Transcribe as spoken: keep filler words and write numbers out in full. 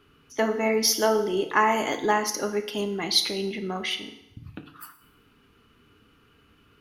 Though very slowly, I at last overcame my strange emotion.